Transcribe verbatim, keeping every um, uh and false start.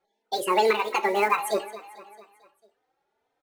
e Isabel Margarita Toledo García.